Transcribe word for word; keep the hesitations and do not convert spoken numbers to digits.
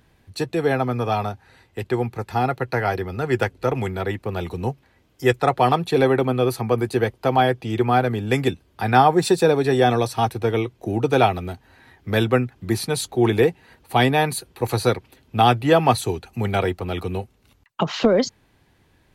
Budget വേണമെന്നതാണ് ഏറ്റവും പ്രധാനപ്പെട്ട കാര്യമെന്ന് വിദഗ്ധർ മുന്നറിയിപ്പ് നൽകുന്നു. എത്ര പണം ചെലവിടുമെന്നത് സംബന്ധിച്ച് വ്യക്തമായ തീരുമാനമില്ലെങ്കിൽ അനാവശ്യ ചെലവ് ചെയ്യാനുള്ള സാധ്യതകൾ കൂടുതലാണെന്ന് മെൽബൺ ബിസിനസ് സ്കൂളിലെ ഫൈനാൻസ് പ്രൊഫസർ നാദിയ മസൂദ് മുന്നറിയിപ്പ് നൽകുന്നു. First,